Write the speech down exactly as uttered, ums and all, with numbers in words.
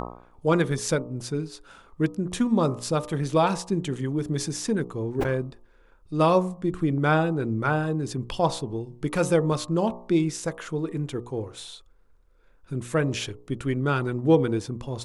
One of his sentences, written two months after his last interview with Missus Sinico, read, "Love between man and man is impossible because there must not be sexual intercourse, and friendship between man and woman is impossible